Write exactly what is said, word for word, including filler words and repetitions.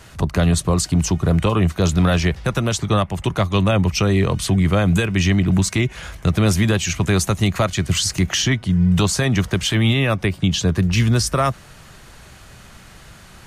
w spotkaniu z polskim Cukrem Toruń. W każdym razie ja ten mecz tylko na powtórkach oglądałem, bo wczoraj obsługiwałem derby ziemi lubuskiej. Natomiast widać już po tej ostatniej kwarcie te wszystkie krzyki do sędziów, te przemienienia techniczne, te dziwne straty.